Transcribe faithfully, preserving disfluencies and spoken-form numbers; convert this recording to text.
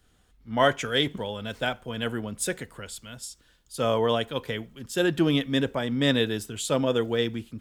March or April, and at that point everyone's sick of Christmas. So we're like, okay, instead of doing it minute by minute, is there some other way we can